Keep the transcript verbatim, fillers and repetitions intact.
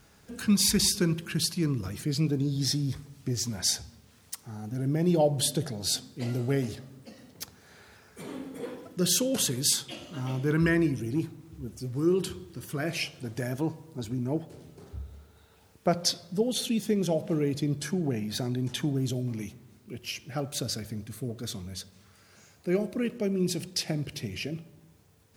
Consistent Christian life isn't an easy business. Uh, there are many obstacles in the way. The sources, uh, there are many really, with the world, the flesh, the devil, as we know. But those three things operate in two ways, and in two ways only, which helps us, I think, to focus on this. They operate by means of temptation,